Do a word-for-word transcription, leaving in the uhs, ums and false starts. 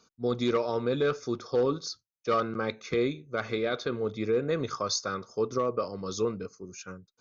مدیر عامل فودهولز، جان مککی و هیئت مدیره نمیخواستند خود را به آمازون بفروشند.